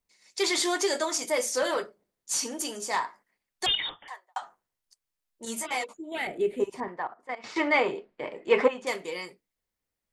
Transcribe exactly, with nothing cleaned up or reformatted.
就是说这个东西在所有情景下都可以看到，你在户外也可以看到，在室内也也可以见别人